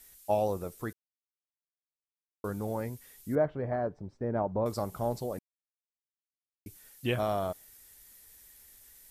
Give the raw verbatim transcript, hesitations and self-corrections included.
all of the freaking were annoying. You actually had some standout bugs on console. And yeah. Uh,